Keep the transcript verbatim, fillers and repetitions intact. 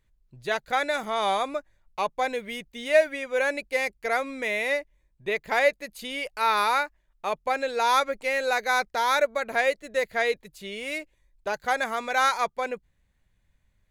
जखन हम अपन वित्तीय विवरणकेँ क्रममे देखैत छी आ अपन लाभकेँ लगातार बढ़ैत देखैत छी तखन हमरा अपन